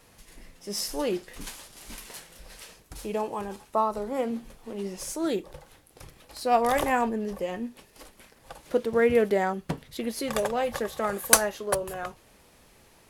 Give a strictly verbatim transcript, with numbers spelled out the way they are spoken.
He's asleep. You don't want to bother him when he's asleep. So right now I'm in the den. Put the radio down. So you can see the lights are starting to flash a little now.